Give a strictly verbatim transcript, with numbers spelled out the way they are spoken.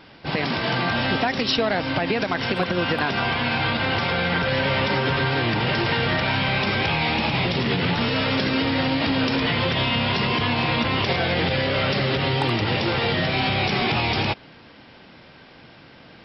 Итак, еще раз победа Максима Дылдина.